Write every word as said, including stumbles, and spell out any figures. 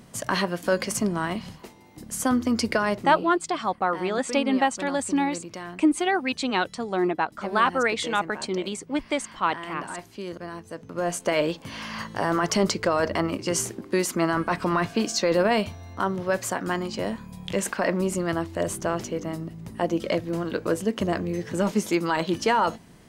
I have a focus in life, something to guide me. That wants to help our real estate investor listeners, really consider reaching out to learn about collaboration opportunities with this podcast. And I feel when I have the worst day, um, I turn to God and it just boosts me and I'm back on my feet straight away. I'm a website manager. It's quite amusing when I first started and I think everyone was looking at me because obviously my hijab.